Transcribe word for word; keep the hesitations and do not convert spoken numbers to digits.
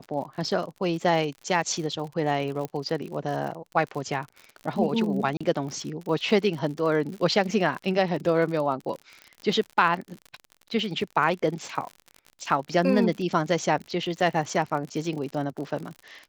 婆，她是会在假期的时候会来柔佛这里，我的外婆家，然后我就玩一个东西，我确定很多人，我相信啊，应该很多人没有玩过，就是拔，就是你去拔一根草，草比较嫩的地方在下，就是在它下方接近尾端的部分嘛，